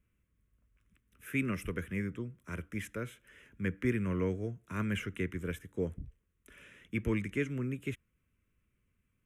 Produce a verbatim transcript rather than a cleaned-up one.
Φίνος στο παιχνίδι του, αρτίστας, με πύρινο λόγο, άμεσο και επιδραστικό. Οι πολιτικές μου νίκες